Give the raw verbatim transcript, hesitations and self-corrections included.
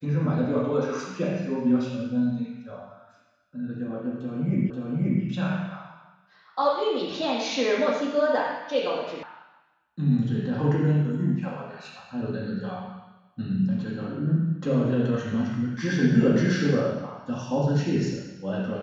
平时买的比较多的是薯片，其实我比较喜欢跟那个叫那个叫叫叫玉米叫玉米片儿一样。哦，玉米片是墨西哥的，这个我知道。嗯，对，然后这边那个玉米片我也喜欢，还有那个叫嗯，那叫叫叫叫叫什么什么芝士热芝士味儿的啊，叫 hot cheese，我也不知道